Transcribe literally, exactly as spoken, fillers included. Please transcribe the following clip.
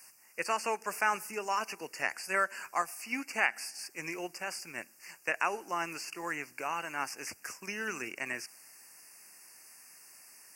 It's also a profound theological text. There are few texts in the Old Testament that outline the story of God and us as clearly and as